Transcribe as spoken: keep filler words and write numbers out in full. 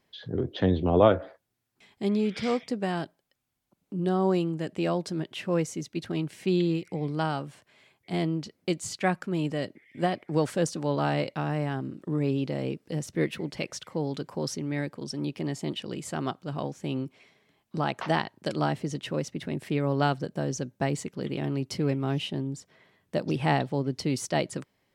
it changed my life. And you talked about knowing that the ultimate choice is between fear or love. And it struck me that, that well, first of all, I, I um, read a, a spiritual text called A Course in Miracles, and you can essentially sum up the whole thing like that, that life is a choice between fear or love, that those are basically the only two emotions that we have, or the two states of